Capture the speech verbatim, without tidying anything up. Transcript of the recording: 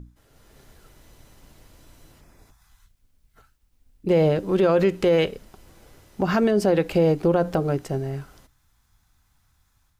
네, 우리 어릴 때 뭐 하면서 이렇게 놀았던 거 있잖아요.